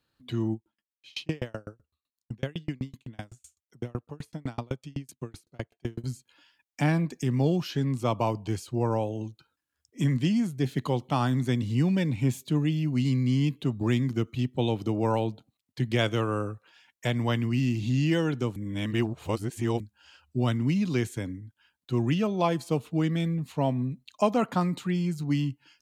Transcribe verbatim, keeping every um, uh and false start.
to share their uniqueness, their personalities, perspectives, and emotions about this world. In these difficult times in human history, we need to bring the people of the world together. And when we hear the when we listen to real lives of women from other countries, we